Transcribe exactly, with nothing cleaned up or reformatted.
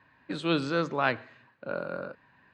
This was just like uh,